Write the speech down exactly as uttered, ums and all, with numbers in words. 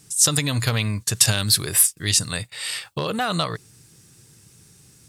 something I'm coming to terms with recently. Well, no, not really.